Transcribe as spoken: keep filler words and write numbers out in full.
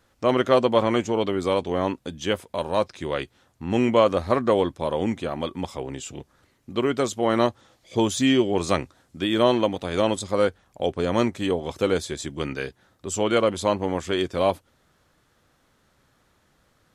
د امریکا د بهرنیو چارو د وزارت ویان جیف راتکی وایي موږ به د هر ډول پارونکي عمل مخه ونیسو. د رویټرز په وینا حوثي غورځنګ د ایران له متحدانو څخه دی او په یمن کې یو غښتلی سیاسي ګوند دی. د سعودي عربستان په مشرۍ ائتلاف